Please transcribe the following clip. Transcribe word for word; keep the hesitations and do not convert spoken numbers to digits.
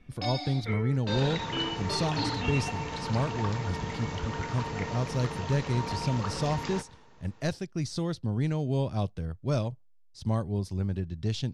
For all things merino wool, from socks to basically Smart Wool has been keeping people comfortable outside for decades with some of the softest and ethically sourced merino wool out there. Well, Smart Wool's limited edition